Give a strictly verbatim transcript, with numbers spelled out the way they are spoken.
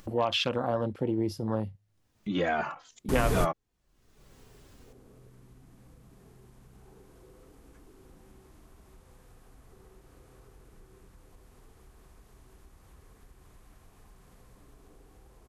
I've watched Shutter Island pretty recently. Yeah. Yeah. Uh,